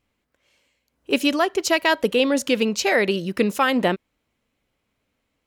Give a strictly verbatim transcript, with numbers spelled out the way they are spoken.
If you'd like to check out the Gamers Giving charity, you can find them